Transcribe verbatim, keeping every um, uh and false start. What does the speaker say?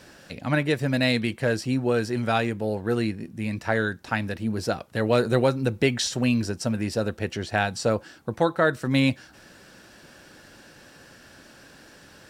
I'm going to give him an A because he was invaluable really the, the entire time that he was up. There was, there wasn't the big swings that some of these other pitchers had. So report card for me.